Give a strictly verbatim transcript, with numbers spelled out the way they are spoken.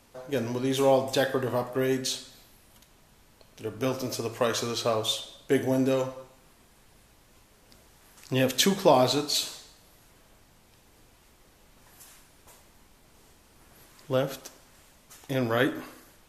Again, well, these are all decorative upgrades that are built into the price of this house. Big window. And you have two closets. Left and right.